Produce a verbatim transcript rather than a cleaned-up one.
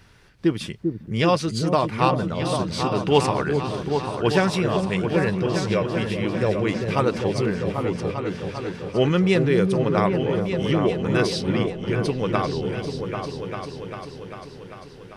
对不起，你要是知道他们损失了多少人，我相信啊，每个人都是要必须要为他的投资人负责。我们面对了中国大陆，以我们的实力跟中国大陆。